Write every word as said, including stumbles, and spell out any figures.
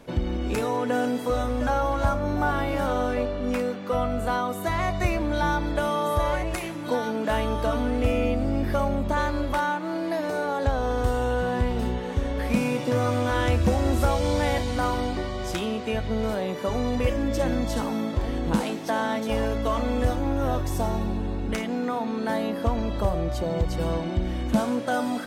Yêu đơn phương đau lắm Mai ơi, như con dao sẽ tim làm đôi, cũng đành câm nín không than vãn nửa lời. Khi thương ai cũng giống hết lòng, chỉ tiếc người không biết trân trọng. Hai ta như con nước ngược dòng, đến hôm nay không còn chờ chồng. Thâm tâm